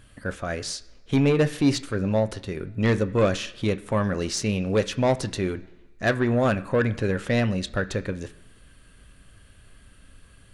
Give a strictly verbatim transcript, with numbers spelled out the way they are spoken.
sacrifice, he made a feast for the multitude, near the bush he had formerly seen, which multitude, every one according to their families, partook of the